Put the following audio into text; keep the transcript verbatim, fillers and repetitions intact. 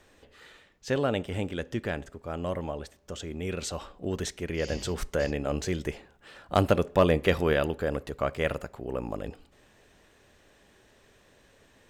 Sellainenkin henkilö tykännyt, kuka on normaalisti tosi nirso uutiskirjeiden suhteen, niin on silti antanut paljon kehuja ja lukenut joka kerta kuulemma. Niin